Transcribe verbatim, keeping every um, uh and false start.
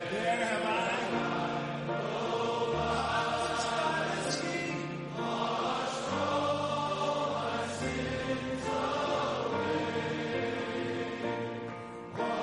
There have I